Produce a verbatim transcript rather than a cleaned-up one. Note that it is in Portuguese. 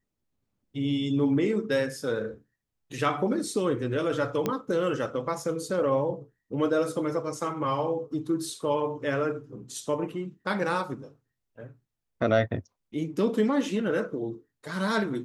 E no meio dessa, já começou, entendeu? Elas já estão matando, já estão passando cerol. Uma delas começa a passar mal e tu descobre, ela descobre que tá grávida, né? Caraca. Então tu imagina, né, pô? Caralho,